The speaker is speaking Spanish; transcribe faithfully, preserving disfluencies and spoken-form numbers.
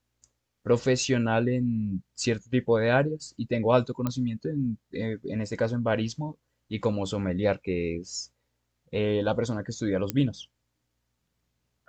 profesional en cierto tipo de áreas y tengo alto conocimiento en, eh, en este caso en barismo y como sommelier, que es eh, la persona que estudia los vinos.